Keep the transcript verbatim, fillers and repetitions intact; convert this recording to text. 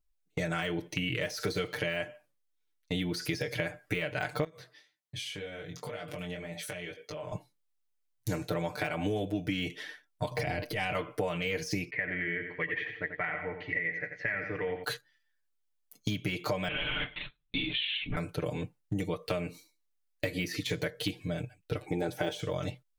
ilyen IoT eszközökre, use case-ekre példákat, és uh, itt korábban ugye feljött a, nem tudom, akár a Mobubi, akár gyárakban érzékelők, vagy esetleg bárhol kihelyezett szenzorok, I P kamerák, és nem tudom, nyugodtan egészítsetek ki, mert nem tudok mindent felsorolni.